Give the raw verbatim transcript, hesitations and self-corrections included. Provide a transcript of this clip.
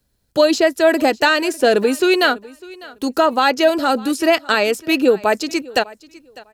पयशे चड घेता आनी सर्विसूय ना. तुका वाजेवन हांव दुसरें आय एस पी घेवपाचें चिंततां.